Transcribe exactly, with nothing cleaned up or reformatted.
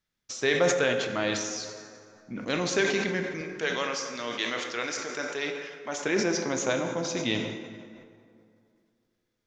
Sei bastante, mas eu não sei o que, que me pegou no, no Game of Thrones, que eu tentei umas três vezes começar e não consegui.